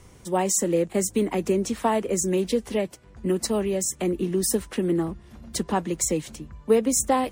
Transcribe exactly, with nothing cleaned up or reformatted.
Y Celeb has been identified as major threat, notorious and elusive criminal to public safety. Webster